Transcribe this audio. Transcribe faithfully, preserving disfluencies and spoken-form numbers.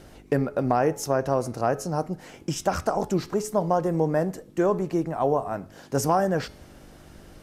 im Mai zweitausenddreizehn hatten. Ich dachte auch, du sprichst nochmal den Moment Derby gegen Aue an. Das war eine